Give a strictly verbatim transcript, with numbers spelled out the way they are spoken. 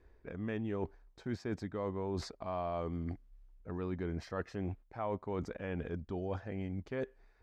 a manual, two sets of goggles, um, a really good instruction, power cords, and a door hanging kit.